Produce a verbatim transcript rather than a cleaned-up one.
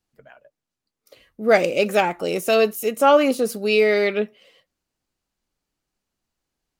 about it. Right, exactly. So it's it's all these just weird